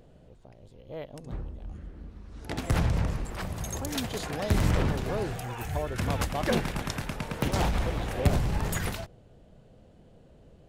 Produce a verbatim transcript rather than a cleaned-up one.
Uh, if I say, hey, oh, let me down. Why are you just laying in the road, you retarded motherfucker? God, please,